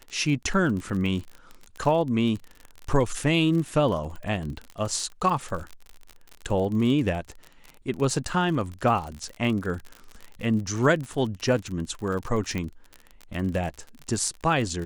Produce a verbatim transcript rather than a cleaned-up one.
she turned from me, called me profane fellow and a scoffer, told me that it was a time of God's anger, and dreadful judgments were approaching, and that despiser